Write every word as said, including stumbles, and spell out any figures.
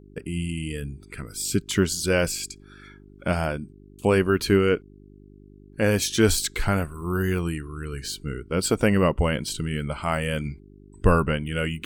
and kind of citrus zest uh, flavor to it. And it's just kind of really, really smooth. That's the thing about Blanton's to me in the high-end bourbon. You know, you